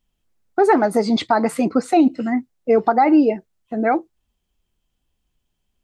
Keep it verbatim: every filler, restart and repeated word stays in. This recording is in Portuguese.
Pois é, mas a gente paga cem por cento, né? Eu pagaria, entendeu?